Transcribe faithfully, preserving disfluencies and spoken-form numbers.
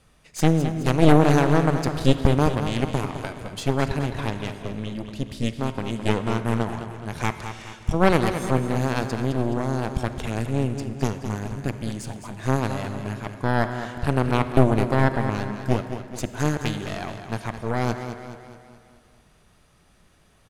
ซึ่งยังไม่รู้นะฮะว่ามันจะพีคไปมากกว่านี้หรือเปล่าแต่ผมเชื่อว่าถ้าในไทยเนี่ยคงมียุคที่พีคมากกว่านี้เยอะมากแน่นอนนะครับเพราะว่าหลายๆคนนะฮะอาจจะไม่รู้ว่าพอดแคสต์เนี่ยจริงๆเกิดมาตั้งแต่ปีสองพันห้าแล้วนะครับก็ถ้านับดูเนี่ยก็ประมาณเกือบสิบห้าปีแล้วนะครับเพราะว่า